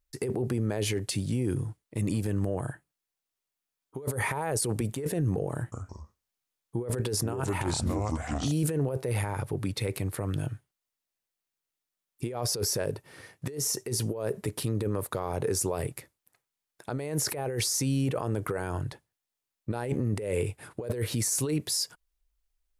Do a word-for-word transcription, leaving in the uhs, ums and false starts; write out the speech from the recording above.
it will be measured to you and even more. Whoever has will be given more. Whoever does not Whoever have, does not have, even what they have will be taken from them. He also said, this is what the kingdom of God is like. A man scatters seed on the ground, night and day, whether he sleeps